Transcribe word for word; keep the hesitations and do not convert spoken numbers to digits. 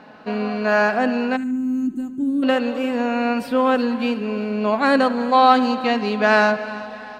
أن لن تقول الإنس والجن على الله كذبا